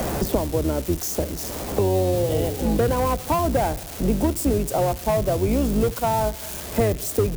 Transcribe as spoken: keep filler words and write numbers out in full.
This one but now big size. Oh. Uh, then our powder, the good thing with our powder, we use local herbs to